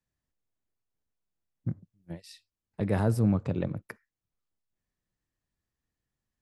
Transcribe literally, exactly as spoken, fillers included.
ماشي، اجهزهم واكلمك.